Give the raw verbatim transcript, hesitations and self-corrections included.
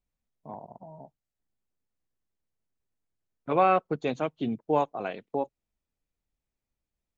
อ๋อแล้วว่าคุณเจนชอบกินพวกอะไรพวก